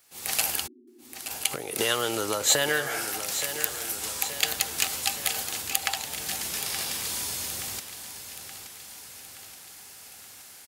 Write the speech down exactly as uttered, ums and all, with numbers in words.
Bring it down into the center.